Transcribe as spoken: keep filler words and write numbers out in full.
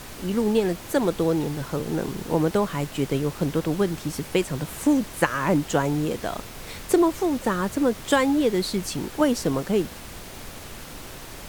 一路念了这么多年的核能，我们都还觉得有很多的问题是非常的复杂和专业的。这么复杂这么专业的事情，为什么可以